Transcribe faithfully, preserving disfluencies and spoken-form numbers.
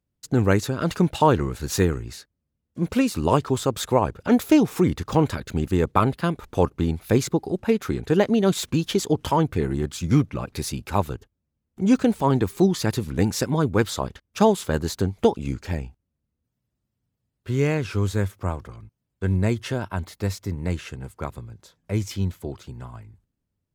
narrator and compiler of the series. Please like or subscribe, and feel free to contact me via Bandcamp, Podbean, Facebook or Patreon to let me know speeches or time periods you'd like to see covered. You can find a full set of links at my website, charles featherston dot U K. Pierre-Joseph Proudhon, The Nature and Destination of Government, eighteen forty-nine.